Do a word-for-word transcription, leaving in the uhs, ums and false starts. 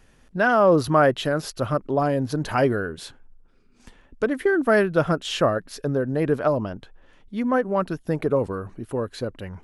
Now's my chance to hunt lions and tigers. But if you're invited to hunt sharks in their native element, you might want to think it over before accepting.